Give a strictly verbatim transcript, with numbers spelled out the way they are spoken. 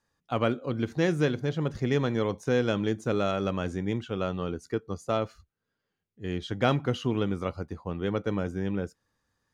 אבל עוד לפני זה, לפני שמתחילים, אני רוצה להמליץ על המאזינים שלנו, על הסקט נוסף, שגם קשור למזרח התיכון, ואם אתם מאזינים להסקט,